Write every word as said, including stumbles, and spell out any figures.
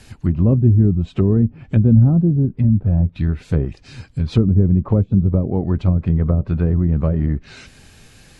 We'd love to hear the story, and then how did it impact your faith? And certainly if you have any questions about what we're talking about today, we invite you